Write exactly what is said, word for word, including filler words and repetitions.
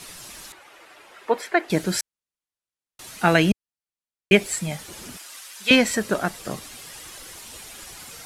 V podstatě to se ale jinak věcně. Děje se to a to.